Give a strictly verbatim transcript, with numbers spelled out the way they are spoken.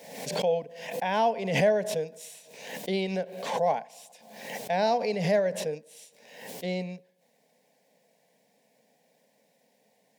It's called Our Inheritance in Christ. Our inheritance in